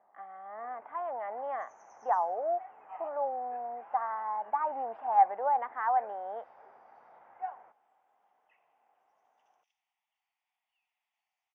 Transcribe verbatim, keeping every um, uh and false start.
อ่าถ้าอย่างนั้นเนี่ยเดี๋ยวคุณลุงจะได้วีลแชร์ไปด้วยนะคะวันนี้